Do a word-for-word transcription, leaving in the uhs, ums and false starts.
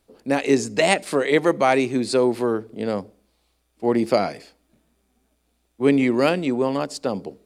Now, is that for everybody who's over, you know, forty-five? When you run, you will not stumble.